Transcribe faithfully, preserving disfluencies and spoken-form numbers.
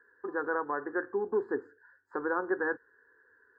जाकर आप article to to six संविधान के तहत